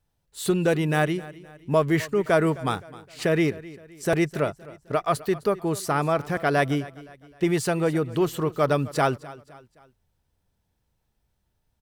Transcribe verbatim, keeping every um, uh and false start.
सुन्दरी नारी, म विष्णुका रूपमा शरीर, चरित्र र अस्तित्वको सामर्थ्यका लागि तिमीसँग यो दोस्रो कदम चाल्